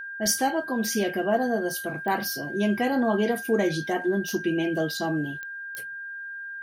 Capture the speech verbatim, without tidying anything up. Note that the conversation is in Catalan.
Estava com si acabara de despertar-se i encara no haguera foragitat l'ensopiment del somni.